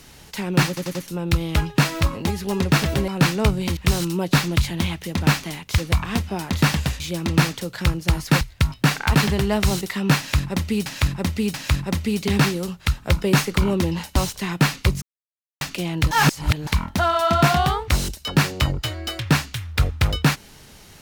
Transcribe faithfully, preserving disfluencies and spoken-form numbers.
Time with, with, with my man, and these women are putting all over him, and I'm much, much unhappy about that. To the iPod, Yamamoto Kanzai switch, out to the level and become a B, a B, a B W, a basic woman. Don't stop, it's scandalous. Oh.